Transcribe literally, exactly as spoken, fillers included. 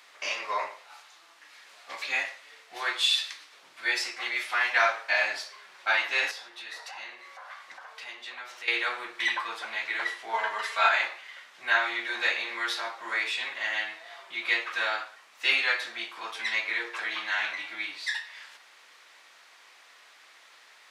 angle, okay, which basically we find out as by this, which is tan tangent of theta would be equal to negative four over five. Now you do the inverse operation and you get the theta to be equal to negative thirty-nine degrees.